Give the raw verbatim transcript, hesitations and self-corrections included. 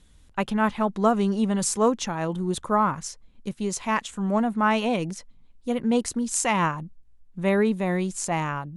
I cannot help loving even a slow child who is cross, if he is hatched from one of my eggs, yet it makes me sad, very, very sad.